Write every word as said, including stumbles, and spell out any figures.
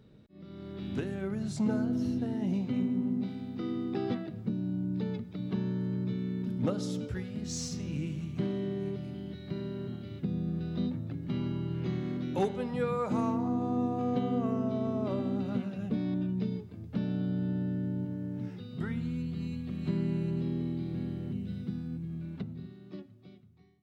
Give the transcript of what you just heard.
There is nothing that must precede. Open your heart, breathe.